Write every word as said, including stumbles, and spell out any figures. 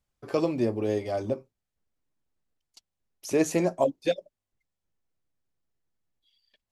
bakalım diye buraya geldim. Size seni alacağım.